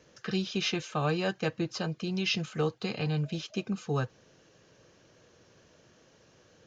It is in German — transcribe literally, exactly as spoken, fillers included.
das griechische Feuer der byzantinischen Flotte einen wichtigen Vorteil.